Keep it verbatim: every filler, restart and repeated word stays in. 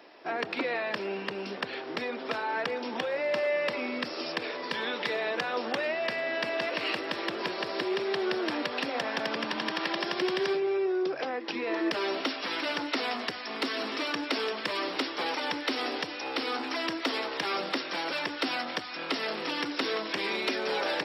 Again, been fighting ways to get away, to see you again, see you again.